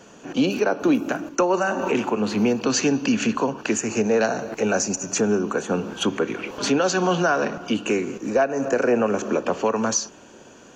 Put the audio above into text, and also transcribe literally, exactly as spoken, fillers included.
y gratuita todo el conocimiento científico que se genera en las instituciones de educación superior. Si no hacemos nada y que ganen terreno las plataformas